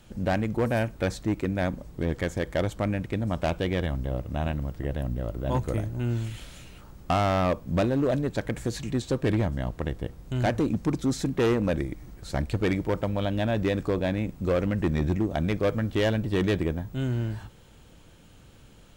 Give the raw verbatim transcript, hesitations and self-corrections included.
దానికి కూడా ట్రస్టీ కింద కరెస్పాండెంట్ కింద మా తాతయ్య గారే ఉండేవారు, నారాయణమూర్తి గారే ఉండేవారు. దానికి కూడా ఆ బల్లలు అన్ని చక్కటి ఫెసిలిటీస్తో పెరిగాం మేము అప్పుడైతే. కాకపోతే ఇప్పుడు చూస్తుంటే మరి సంఖ్య పెరిగిపోవటం మూలంగానే దేనికో కానీ గవర్నమెంట్ నిధులు అన్ని గవర్నమెంట్ చేయాలంటే చేయలేదు కదా.